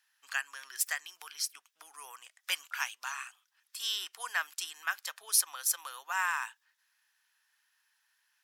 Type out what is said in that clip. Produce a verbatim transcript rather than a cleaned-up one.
การเมืองหรือ Standing Bureau เนี่ยเป็นใครบ้างที่ผู้นำจีนมักจะพูดเสมอๆว่า